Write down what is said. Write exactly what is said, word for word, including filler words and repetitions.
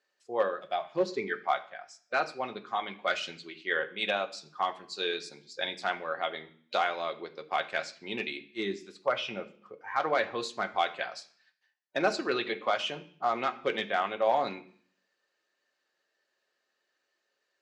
or about hosting your podcast. That's one of the common questions we hear at meetups and conferences, and just anytime we're having dialogue with the podcast community, is this question of how do I host my podcast? And that's a really good question. I'm not putting it down at all. And